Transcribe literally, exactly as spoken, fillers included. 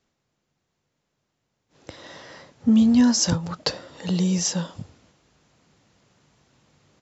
меня зовут лиза